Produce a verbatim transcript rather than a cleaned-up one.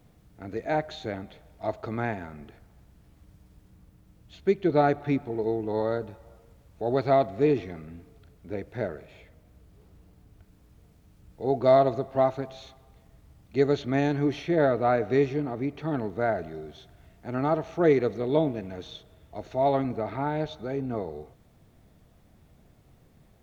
and the accent of command. Speak to thy people, O Lord, for without vision they perish. O God of the prophets, give us men who share thy vision of eternal values and are not afraid of the loneliness of following the highest they know.